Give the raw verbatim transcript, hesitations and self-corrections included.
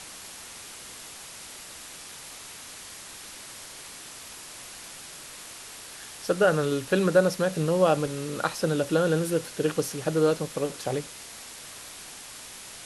تصدق انا الفيلم ده انا سمعت ان هو من احسن الافلام اللي نزلت في التاريخ، بس لحد دلوقتي ما اتفرجتش عليه.